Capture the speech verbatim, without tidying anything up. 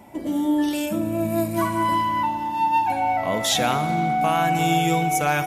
好想把你拥在